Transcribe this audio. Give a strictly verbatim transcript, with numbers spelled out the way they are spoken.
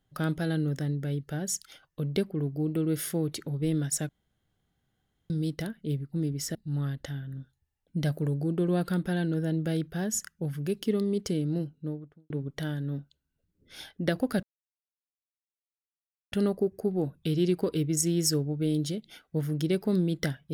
Kampala Northern Bypass odde ku luguudo lw'e Fort oba e Masaka mita ebikumi bisatu mu ataano. Dda ku luguudo lwa Kampala Northern Bypass ovuge kilomita emu n'obutundu butaano. Ddako katono ku kkubo eririko ebiziyiza obubenje ovugireko mita